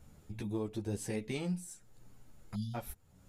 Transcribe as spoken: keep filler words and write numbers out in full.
To go to the settings, after